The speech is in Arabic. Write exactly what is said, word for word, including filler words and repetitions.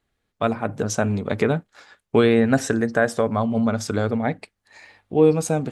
ولا حد مثلا يبقى كده. ونفس اللي انت عايز تقعد معاهم هم نفس اللي هيقعدوا معاك. ومثلا